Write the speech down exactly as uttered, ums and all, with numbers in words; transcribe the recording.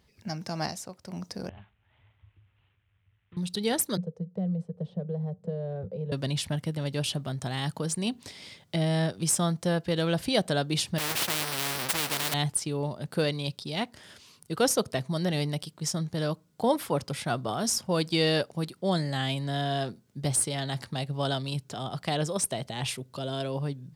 nem tudom, elszoktunk tőle. Most ugye azt mondtad, hogy természetesebb lehet élőben ismerkedni, vagy gyorsabban találkozni, viszont például a fiatalabb ismerőseim, a generáció környékiek, ők azt szokták mondani, hogy nekik viszont például komfortosabb az, hogy, hogy online beszélnek meg valamit, akár az osztálytársukkal arról, hogy